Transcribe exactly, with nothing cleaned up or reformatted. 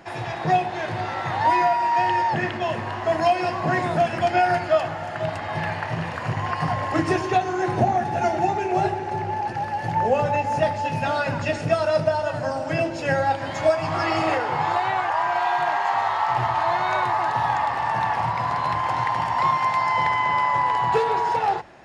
Broken. We are the million people, the royal priesthood of America. We just got a report that a woman went. A woman in Section nine just got up out of her wheelchair after twenty-three years.